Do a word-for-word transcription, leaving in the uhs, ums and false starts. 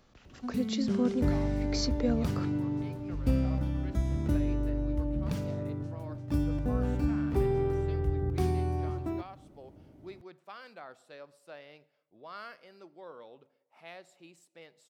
включи сборник фиксипелок. Find ourselves saying, why in the world has he spent